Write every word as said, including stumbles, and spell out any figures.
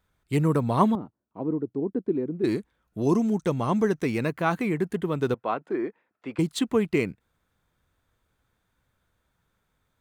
என்னோட மாமா அவரோட தோட்டத்துல இருந்து ஒரு மூட்ட மாம்பழத்த எனக்காக எடுத்துட்டு வந்தத பாத்து திகைச்சு போயிட்டேன்.